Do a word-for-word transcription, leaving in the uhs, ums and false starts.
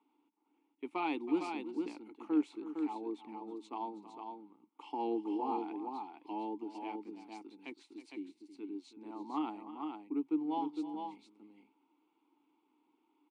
If I had listened to that accursed, callous Solomon called the wise, all this happiness, this ecstasy that is now mine, would have been lost to me.